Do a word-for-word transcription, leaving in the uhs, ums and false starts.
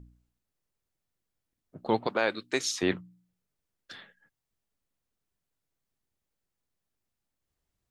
O Crocodile é do terceiro.